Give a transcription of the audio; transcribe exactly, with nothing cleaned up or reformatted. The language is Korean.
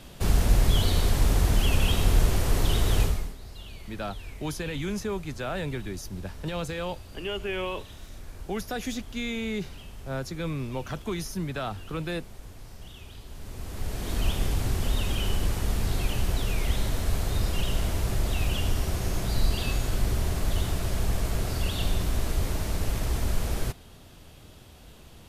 오씨엔의 윤세호 기자 연결되어 있습니다. 안녕하세요. 안녕하세요. 올스타 휴식기 아, 지금 뭐 갖고 있습니다. 그런데